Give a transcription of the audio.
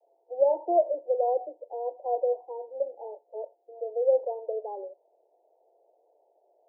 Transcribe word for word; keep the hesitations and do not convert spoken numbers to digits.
The airport is the largest air cargo handling airport in the Rio Grande Valley.